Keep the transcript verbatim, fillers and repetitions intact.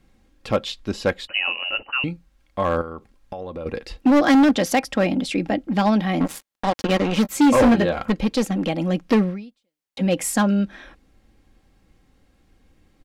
touched the sex toy are all about it. Well, and not just sex toy industry, but Valentine's altogether. You should see some oh, of the, yeah. the pitches I'm getting, like the reach to make some